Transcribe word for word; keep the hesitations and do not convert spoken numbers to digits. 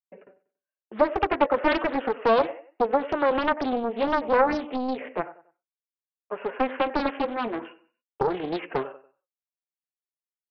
Δώσε το πεντακοσάρικο στο σοφέρ και δώσε με εμένα τη λιμουζίνα για όλη τη νύχτα. Ο σοφέρ φαίνεται λαχευμένος. Όλη νύχτα.